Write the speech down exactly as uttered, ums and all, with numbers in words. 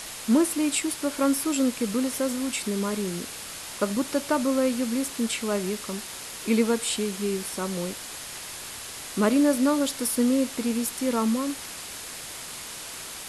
Мысли и чувства француженки были созвучны Марине, как будто та была ее близким человеком или вообще ею самой. Марина знала, что сумеет перевести роман